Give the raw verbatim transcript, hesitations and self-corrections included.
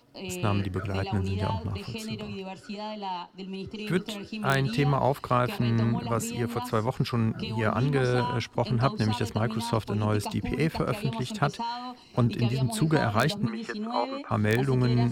Maßnahmen, die begleitenden, sind ja auch nachvollziehbar. Ich würde ein Thema aufgreifen, was ihr vor zwei Wochen schon hier angesprochen habt, nämlich dass Microsoft ein neues D P A veröffentlicht hat. Und in diesem Zuge erreichten mich jetzt auch ein paar Meldungen,